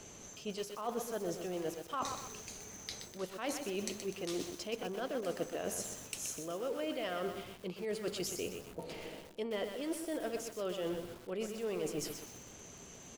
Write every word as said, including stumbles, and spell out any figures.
he just all of a sudden is doing this pop. With high speed, we can take another look at this, slow it way down, and here's what you see. In that instant of explosion, what he's doing is he's